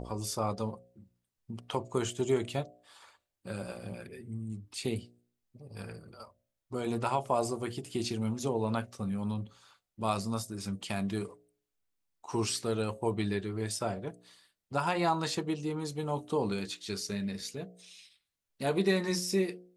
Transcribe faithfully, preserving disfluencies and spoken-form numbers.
halı sahada top koşturuyorken e, şey e, böyle daha fazla vakit geçirmemize olanak tanıyor. Onun bazı nasıl desem kendi kursları, hobileri vesaire. Daha iyi anlaşabildiğimiz bir nokta oluyor açıkçası Enes'le. Ya bir de Enes'i